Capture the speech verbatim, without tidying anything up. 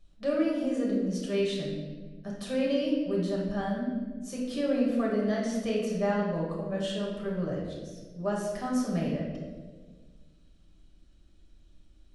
During his administration, a treaty with Japan, securing for the United States valuable commercial privileges, was consummated.